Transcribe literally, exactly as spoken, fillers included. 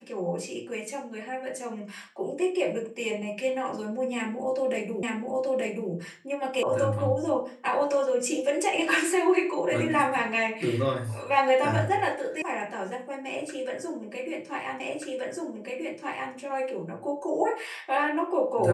kiểu, chị cưới chồng rồi hai vợ chồng cũng tiết kiệm được tiền này kia nọ, rồi mua nhà, mua ô tô đầy đủ nhà, mua ô tô đầy đủ. Nhưng mà cái ô Dạ tô vâng. cũ rồi à, ô tô rồi chị vẫn chạy cái con xe hơi cũ đấy đi Vâng, làm hàng ngày. đúng rồi. Và người ta vẫn À. rất là tự tin, phải là tỏ ra khoe mẽ, chị vẫn dùng một cái điện thoại an mẽ, chị vẫn dùng một cái điện thoại Android, kiểu, nó cũ cũ ấy, a, nó cổ cổ. Dạ.